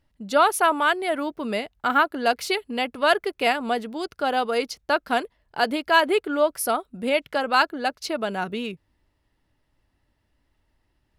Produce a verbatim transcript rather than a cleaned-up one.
जँ सामान्य रूपमे अहाँक लक्ष्य नेटवर्ककेँ मजबूत करब अछि तखन अधिकाधिक लोकसँ भेंट करबाक लक्ष्य बनाबी।